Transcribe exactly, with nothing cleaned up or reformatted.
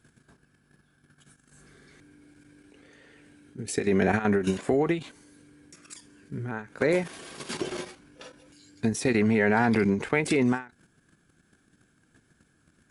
We'll set him at one hundred forty, mark there, and set him here at one hundred twenty and mark